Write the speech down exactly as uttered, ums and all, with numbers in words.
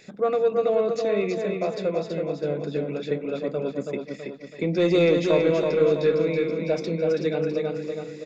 পুরানো বলতে তোমার হচ্ছে এই রিসেন্ট পাঁচ ছয় বছরের মধ্যে হয়তো যেগুলো সেগুলোর কথা বলতেছি। কিন্তু এই যে সবেমাত্র যে তুমি জাস্টিন বিবারের যে গান